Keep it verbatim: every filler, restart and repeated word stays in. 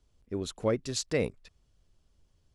It was quite distinct.